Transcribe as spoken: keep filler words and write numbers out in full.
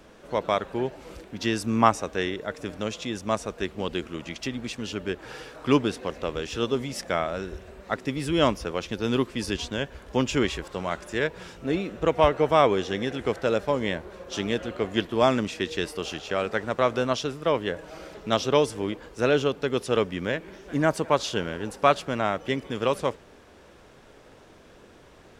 Aquaparku, gdzie jest masa tej aktywności, jest masa tych młodych ludzi. Chcielibyśmy, żeby kluby sportowe, środowiska aktywizujące właśnie ten ruch fizyczny włączyły się w tą akcję, no i propagowały, że nie tylko w telefonie, czy nie tylko w wirtualnym świecie jest to życie, ale tak naprawdę nasze zdrowie, nasz rozwój zależy od tego, co robimy i na co patrzymy, więc patrzmy na piękny Wrocław.